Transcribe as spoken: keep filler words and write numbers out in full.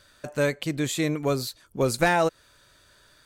the Kiddushin was was valid.